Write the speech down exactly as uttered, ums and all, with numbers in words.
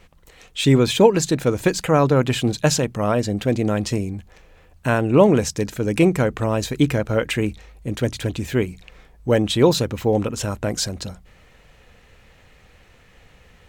She was shortlisted for the Fitzcarraldo Editions Essay Prize in twenty nineteen and longlisted for the Ginkgo Prize for Eco-Poetry in twenty twenty-three, when she also performed at the South Bank Centre.